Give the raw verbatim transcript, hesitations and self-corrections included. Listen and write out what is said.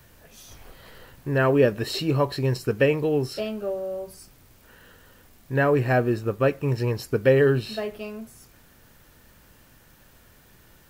Now we have the Seahawks against the Bengals. Bengals. Now we have is the Vikings against the Bears. Vikings.